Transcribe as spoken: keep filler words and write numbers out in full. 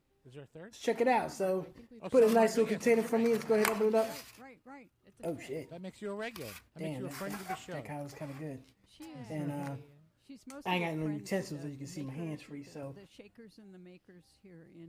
Is there a third? Let's check it out. So oh, put a nice little container for me. Let's go ahead and open it up. Right, right. It's oh shit. That makes you a regular. That Damn, makes you a friend of the show. That guy was kind of good. She is. And uh, She's I ain't got no utensils, as you can see my hands free. So the shakers and the makers here in